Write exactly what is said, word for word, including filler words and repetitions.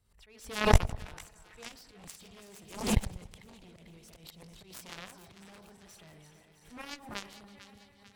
Three C R podcasts created in the studios of independent community radio station three C R in Melbourne, Australia. For more information,